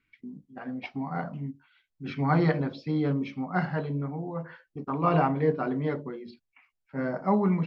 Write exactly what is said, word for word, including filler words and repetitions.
يعني مش مؤ- مش مهيأ نفسيا، مش مؤهل ان هو يطلع لي عمليه تعليميه كويسه. فاول